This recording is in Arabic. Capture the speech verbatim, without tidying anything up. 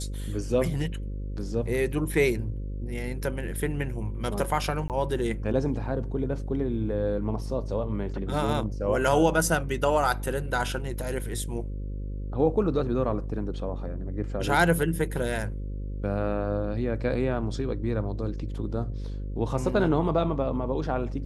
بالظبط. مهنته. بالظبط. إيه دول فين؟ يعني انت من فين منهم؟ ما ما بترفعش عليهم قواضي ليه؟ انت لازم تحارب كل ده في كل ال- المنصات، سواء من اه التلفزيون اه ولا هو سواء. مثلا بيدور على الترند عشان يتعرف اسمه؟ هو كله دلوقتي بيدور على الترند بصراحة، يعني ما اكذبش مش عليك. عارف ايه الفكرة يعني. فهي ك... هي مصيبة كبيرة موضوع التيك توك ده، وخاصة ان هم بقى ما بق- ما بقوش على التيك